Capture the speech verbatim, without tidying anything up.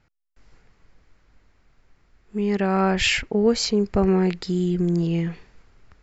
мираж осень помоги мне